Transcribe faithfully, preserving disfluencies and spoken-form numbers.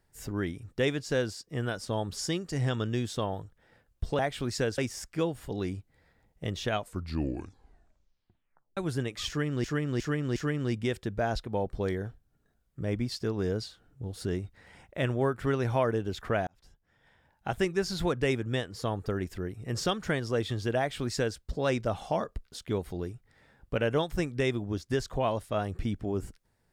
three. David says in that psalm, sing to him a new song. Play, actually says, play skillfully and shout for joy. I was an extremely, extremely, extremely, extremely gifted basketball player. Maybe still is. We'll see. And worked really hard at his craft. I think this is what David meant in Psalm thirty-three. In some translations, it actually says, play the harp skillfully. But I don't think David was disqualifying people with